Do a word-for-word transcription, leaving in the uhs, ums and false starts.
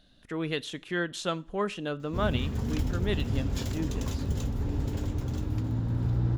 After we had secured some portion of the money, we permitted him to do this.